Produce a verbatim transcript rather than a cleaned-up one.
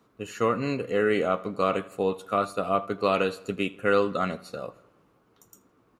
The shortened, airy epiglottic folds cause the epiglottis to be curled on itself.